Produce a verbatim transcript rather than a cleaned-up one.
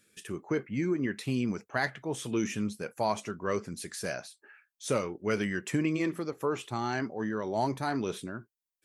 to equip you and your team with practical solutions that foster growth and success. So whether you're tuning in for the first time or you're a longtime listener,